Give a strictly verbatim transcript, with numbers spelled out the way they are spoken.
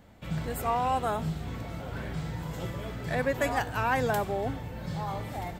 Just all the, everything at eye level. Oh, okay.